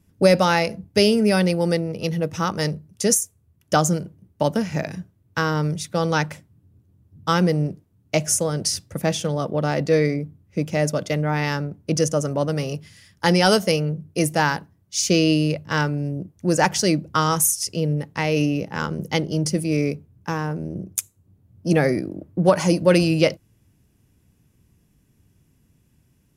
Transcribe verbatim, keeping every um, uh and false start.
whereby being the only woman in her department just doesn't bother her. Um, she's gone like, I'm an excellent professional at what I do. Who cares what gender I am? It just doesn't bother me. And the other thing is that she um, was actually asked in a um, an interview, um, you know, what what are you yet